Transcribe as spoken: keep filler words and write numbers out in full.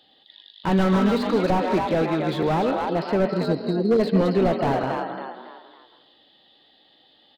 En el món discogràfic i audiovisual, la seva trajectòria és molt dilatada.